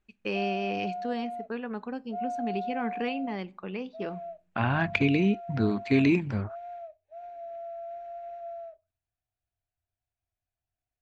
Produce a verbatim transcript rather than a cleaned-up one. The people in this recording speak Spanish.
Eh, estuve en ese pueblo, me acuerdo que incluso me eligieron reina del colegio. Ah, qué lindo, qué lindo.